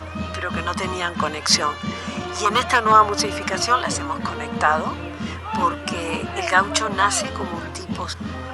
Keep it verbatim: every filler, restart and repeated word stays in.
pero que no tenían conexión. Y en esta nueva musificación las hemos conectado porque el gaucho nace como un tipo